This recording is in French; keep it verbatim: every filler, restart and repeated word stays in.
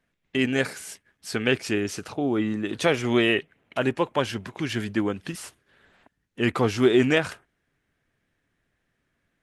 Et Nerf, ce mec, c'est c'est trop. Il... Tu vois, je jouais. À l'époque, moi, je jouais beaucoup aux jeux vidéo One Piece. Et quand je jouais Ener,